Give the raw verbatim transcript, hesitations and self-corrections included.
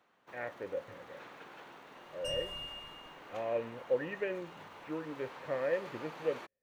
after the pandemic. All right? Um, or even during this time, because this is what